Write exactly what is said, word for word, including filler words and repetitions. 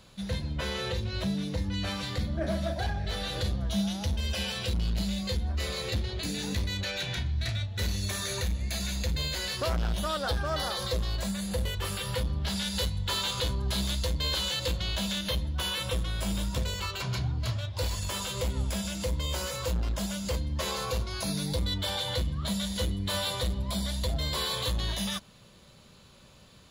Sola, sola, sola.